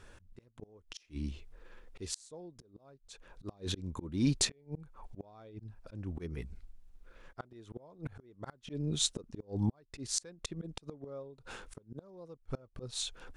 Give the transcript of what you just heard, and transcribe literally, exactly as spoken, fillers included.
debauchee. His sole delight lies in good eating, wine, and women, and is one who imagines that the Almighty sent him into the world for no other purpose